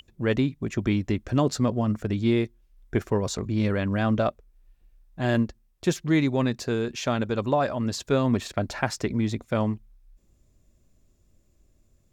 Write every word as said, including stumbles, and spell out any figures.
ready, which will be the penultimate one for the year before our sort of year-end roundup. And just really wanted to shine a bit of light on this film, which is a fantastic music film.